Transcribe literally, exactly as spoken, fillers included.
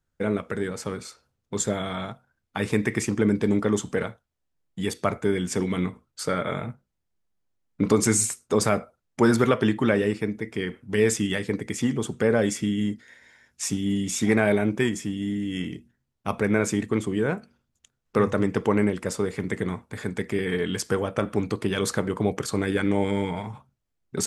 superan la pérdida, ¿sabes? O sea, hay gente que simplemente nunca lo supera y es parte del ser humano. O sea, entonces, o sea, puedes ver la película y hay gente que ves y hay gente que sí lo supera y sí, sí siguen adelante y sí aprenden a seguir con su vida, pero también te ponen el caso de gente que no, de gente que les pegó a tal punto que ya los cambió como persona, ya no.